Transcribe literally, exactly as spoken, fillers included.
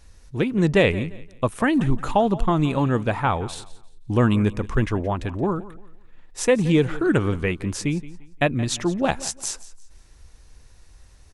Late in the day, a friend who called upon the owner of the house, learning that the printer wanted work, said he had heard of a vacancy at Mister West's.